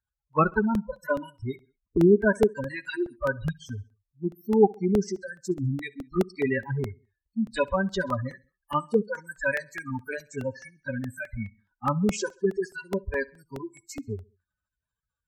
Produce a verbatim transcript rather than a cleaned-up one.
वर्तमानपत्रामध्ये टोयोटाचे कार्यकारी उपाध्यक्ष युत्सुओ किनोशितांचे म्हणणे उद्धृत केले आहे की जपानच्या बाहेर आमच्या कर्मचाऱ्यांच्या नोकऱ्यांचे रक्षण करण्यासाठी आम्ही शक्य ते सर्व प्रयत्न करू इच्छितो.